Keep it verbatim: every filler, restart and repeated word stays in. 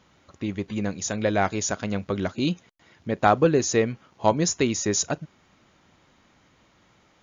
activity ng isang lalaki sa kanyang paglaki, metabolism, homeostasis at